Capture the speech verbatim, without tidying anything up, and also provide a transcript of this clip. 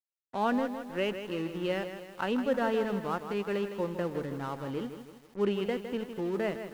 ஆனட் red எழுதிய ஐம்பதாயிரம் வார்த்தைகளை கொண்ட ஒரு நாவலில் ஒரு இடத்தில் கூட